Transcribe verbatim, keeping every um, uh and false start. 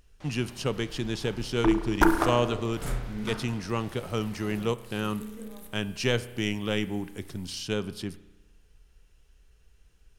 range of topics in this episode, including fatherhood, getting drunk at home during lockdown, and Jeff being labelled a conservative